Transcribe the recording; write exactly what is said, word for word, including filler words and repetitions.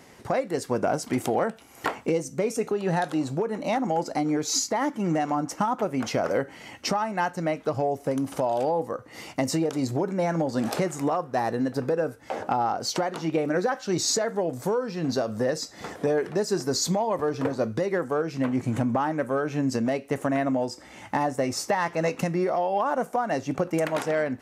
played this with us before, is basically you have these wooden animals and you're stacking them on top of each other, trying not to make the whole thing fall over. And so you have these wooden animals, and kids love that, and it's a bit of uh, strategy game. And there's actually several versions of this. There, this is the smaller version. There's a bigger version, and you can combine the versions and make different animals as they stack, and it can be a lot of fun as you put the animals there, and